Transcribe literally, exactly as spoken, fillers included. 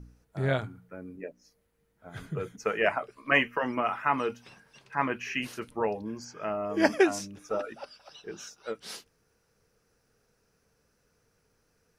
um, yeah. then yes. Um, but uh, yeah, made from uh, hammered, hammered sheet of bronze, um, yes. and uh, it's. Uh,